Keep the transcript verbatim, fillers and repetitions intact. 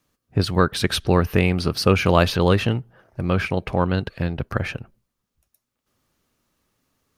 His works explore themes of social isolation, emotional torment, and depression.